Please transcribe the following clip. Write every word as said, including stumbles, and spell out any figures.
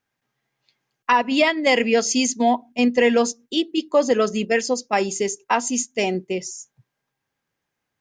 Había nerviosismo entre los hípicos de los diversos países asistentes.